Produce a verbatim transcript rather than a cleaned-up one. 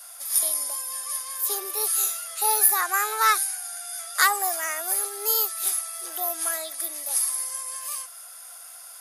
Şimdi, şimdi her zaman var. Alınanın normal günde.